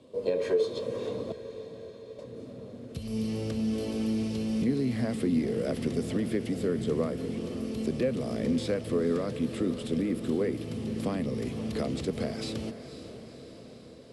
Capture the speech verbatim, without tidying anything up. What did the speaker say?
interest. Nearly half a year after the three fifty-third's arrival, the deadline set for Iraqi troops to leave Kuwait finally comes to pass.